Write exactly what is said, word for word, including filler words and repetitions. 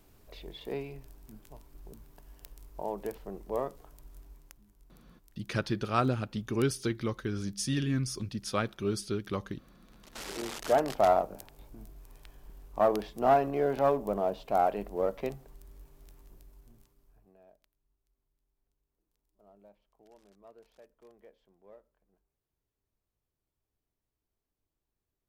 You see, all different work. Die Kathedrale hat die größte Glocke Siziliens und die zweitgrößte Glocke. His grandfather. I was nine years old when I started working. And, uh, when I left school, my mother said, "Go and get some work."